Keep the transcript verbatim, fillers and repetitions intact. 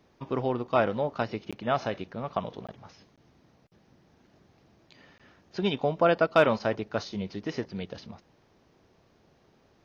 サンプルホールド回路の解析的な最適化が可能となります。次にコンパレータ回路の最適化指針について説明いたします。